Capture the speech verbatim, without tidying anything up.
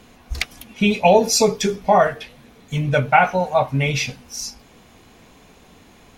He also took part in the Battle of Nations.